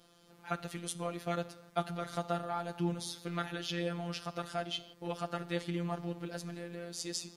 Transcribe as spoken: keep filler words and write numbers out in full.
حتى في الأسبوع اللي فات أكبر خطر على تونس في المرحلة الجاية ماهوش خطر خارجي، هو خطر داخلي ومربوط بالأزمة السياسية.